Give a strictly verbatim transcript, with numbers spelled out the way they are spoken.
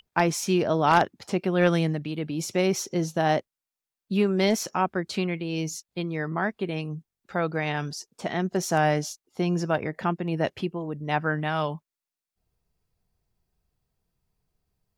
I see a lot, particularly in the B two B space, is that you miss opportunities in your marketing programs to emphasize things about your company that people would never know.